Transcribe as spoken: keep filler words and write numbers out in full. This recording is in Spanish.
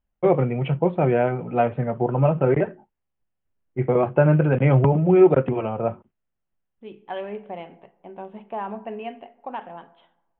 Luego aprendí muchas cosas, había, la de Singapur no me la sabía y fue bastante entretenido, un juego muy educativo, la verdad. Sí, algo diferente. Entonces quedamos pendientes con la revancha.